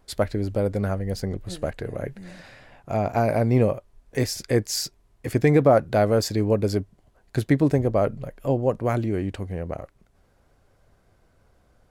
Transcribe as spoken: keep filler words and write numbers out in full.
perspective is better than having a single perspective, mm-hmm. right? Yeah. Uh, and, and, you know, it's, it's, if you think about diversity, what does it, because people think about like, oh, what value are you talking about?